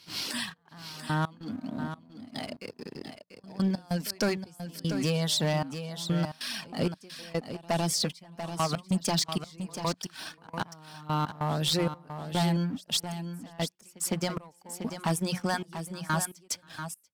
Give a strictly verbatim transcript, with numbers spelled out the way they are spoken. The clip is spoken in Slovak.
A on v tej písni ide, že teraz mal veľmi ťažký život a žil len sedem rokov a z nich len a z nich